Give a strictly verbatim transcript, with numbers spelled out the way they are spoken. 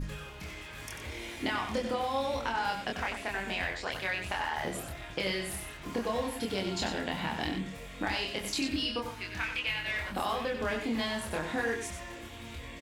Now, the goal of a Christ-centered marriage, like Gary says, is the goal is to get each other to heaven, right? It's two people who come together with all their brokenness, their hurts,